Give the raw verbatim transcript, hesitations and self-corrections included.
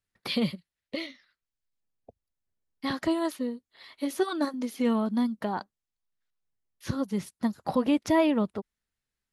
て。え、わかります？え、そうなんですよ。なんか、そうです。なんか焦げ茶色と